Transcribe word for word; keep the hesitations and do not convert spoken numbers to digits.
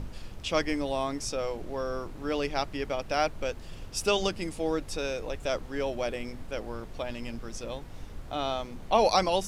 chugging along, so we're really happy about that, but still looking forward to like that real wedding that we're planning in Brazil. Um, oh, I'm also